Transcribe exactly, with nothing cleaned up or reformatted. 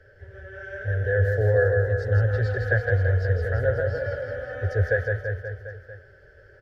And therefore, it's not just affecting what's in front of us, it's affecting